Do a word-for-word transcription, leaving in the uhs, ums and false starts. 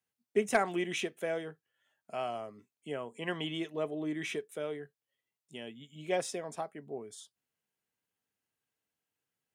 big time leadership failure. Um, you know, intermediate level leadership failure. You know, you, you got to stay on top of your boys.